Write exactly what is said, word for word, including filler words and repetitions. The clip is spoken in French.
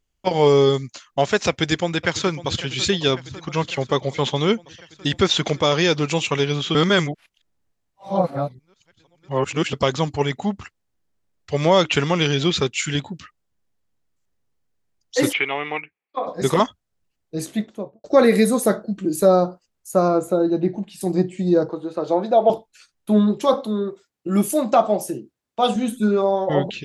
Alors, euh, en fait, ça peut dépendre des personnes, parce que tu sais, il y a beaucoup de gens qui n'ont pas confiance en eux, et ils peuvent se comparer à d'autres gens sur les réseaux sociaux eux-mêmes. Alors, je sais, par exemple, pour les couples, pour moi, actuellement, les réseaux, ça tue les couples. Ça tue énormément. les- De quoi? Explique-toi, explique-toi. Pourquoi les réseaux, ça couple, ça, ça, ça, il y a des couples qui sont détruits à cause de ça. J'ai envie d'avoir ton, tu vois, ton, le fond de ta pensée. Pas juste euh, en, en Ok.